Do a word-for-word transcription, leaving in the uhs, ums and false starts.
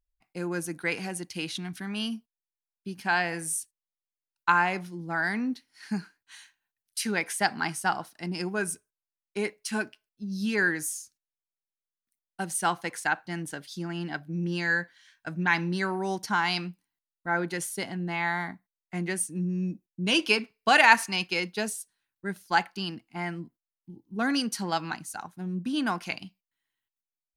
it was a great hesitation for me because I've learned to accept myself. And it was, it took years of self-acceptance, of healing, of mirror, of my mural time where I would just sit in there and just n- naked, butt ass naked, just reflecting and learning to love myself and being okay.